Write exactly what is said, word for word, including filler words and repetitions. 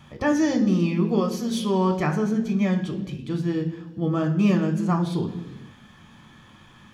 但是你如果是说，假设是今天的主题，就是我们念了諮商所